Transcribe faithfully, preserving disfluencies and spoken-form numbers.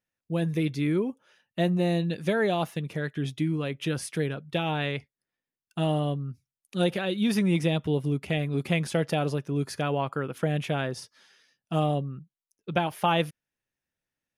when they do. And then very often characters do like just straight up die. Um, like I, using the example of Liu Kang, Liu Kang starts out as like the Luke Skywalker of the franchise. Um, about five